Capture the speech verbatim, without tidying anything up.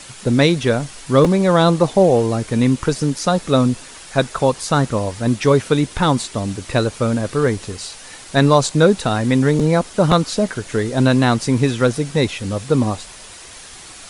The Major, roaming around the hall like an imprisoned cyclone, had caught sight of and joyfully pounced on the telephone apparatus, and lost no time in ringing up the Hunt secretary and announcing his resignation of the mast.